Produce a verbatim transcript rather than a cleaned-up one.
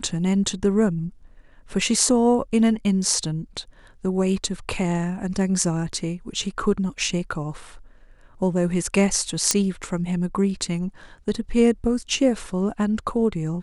and entered the room, for she saw in an instant the weight of care and anxiety which he could not shake off, although his guest received from him a greeting that appeared both cheerful and cordial.